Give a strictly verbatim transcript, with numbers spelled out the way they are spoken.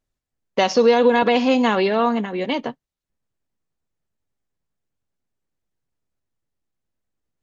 ¿Te has subido alguna vez en avión, en avioneta?